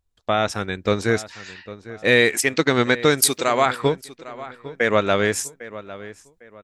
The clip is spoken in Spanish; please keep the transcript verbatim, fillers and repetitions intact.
pasan. Entonces, eh, siento que me meto en su trabajo, pero a la vez